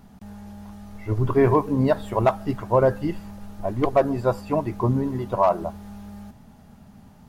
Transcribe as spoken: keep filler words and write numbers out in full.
Je voudrais revenir sur l'article relatif à l'urbanisation des communes littorales.